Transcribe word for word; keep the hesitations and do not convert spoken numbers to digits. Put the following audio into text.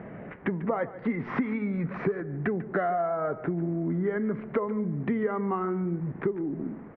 Dva tisíce dukátů jen v tom diamantu.